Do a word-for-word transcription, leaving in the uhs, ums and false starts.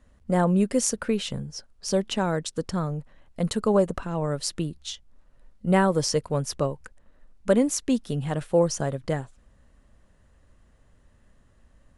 Now mucus secretions surcharged the tongue and took away the power of speech. Now the sick one spoke, but in speaking had a foresight of death.